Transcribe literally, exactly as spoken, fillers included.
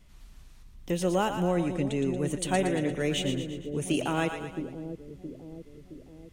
There's a lot more you can do with a tighter integration with the eye.